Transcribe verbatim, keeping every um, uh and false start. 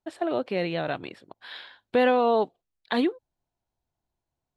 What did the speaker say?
Es algo que haría ahora mismo. Pero hay un